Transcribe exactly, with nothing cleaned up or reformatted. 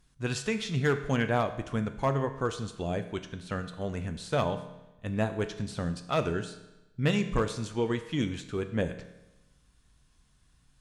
The distinction here pointed out between the part of a person's life which concerns only himself and that which concerns others, many persons will refuse to admit.